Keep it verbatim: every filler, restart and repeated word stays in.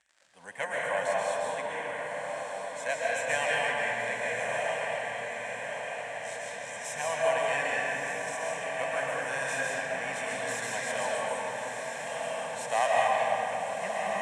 The recovery process is really good. Set this down and this is how I'm going to get in. Recovering from this, it's easy to see myself. Stop.